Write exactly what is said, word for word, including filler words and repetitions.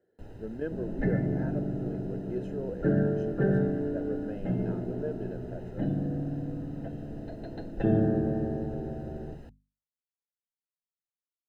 Remember, we are at a point where Israel and the Jews that remain, not the remnant of Petra.